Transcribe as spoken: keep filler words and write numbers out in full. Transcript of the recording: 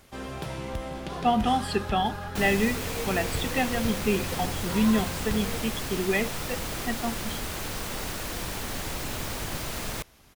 Pendant ce temps, la lutte pour la supériorité entre l'Union soviétique et l'Ouest s'intensifie.